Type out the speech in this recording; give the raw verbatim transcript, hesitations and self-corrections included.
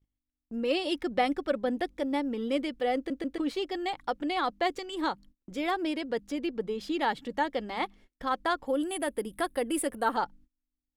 में इक बैंक प्रबंधक कन्नै मिलने दे परैंत्त खुशी कन्नै अपने आपै च निं हा जेह्ड़ा मेरे बच्चे दी बदेशी राश्ट्रीता कन्नै खाता खोह्लने दा तरीका कड्ढी सकदा हा।